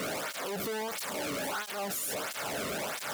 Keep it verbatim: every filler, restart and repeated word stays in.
I fod yn aros